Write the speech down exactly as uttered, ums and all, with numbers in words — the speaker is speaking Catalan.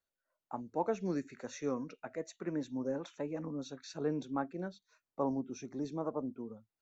Amb poques modificacions, aquests primers models feien unes excel·lents màquines pel motociclisme d'aventura.